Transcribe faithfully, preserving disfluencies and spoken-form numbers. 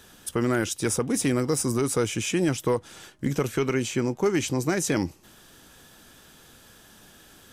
Вспоминаешь те события, иногда создается ощущение, что Виктор Федорович Янукович, ну, знаете,